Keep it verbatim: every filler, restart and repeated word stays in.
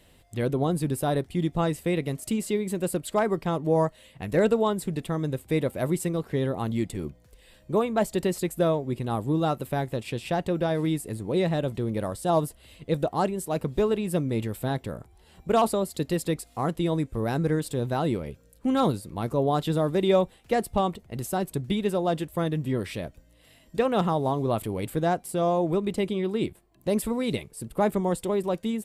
They're the ones who decided PewDiePie's fate against T-Series in the subscriber count war, and they're the ones who determine the fate of every single creator on YouTube. Going by statistics though, we cannot rule out the fact that Shishato Diaries is way ahead of doing it ourselves if the audience likability is a major factor. But also, statistics aren't the only parameters to evaluate. Who knows, Michael watches our video, gets pumped, and decides to beat his alleged friend in viewership. Don't know how long we'll have to wait for that, so we'll be taking your leave. Thanks for reading, subscribe for more stories like these,